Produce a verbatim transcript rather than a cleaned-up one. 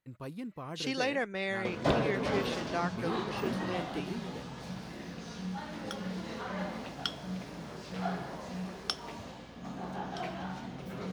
She later married pediatrician Doctor Lucius Lindy.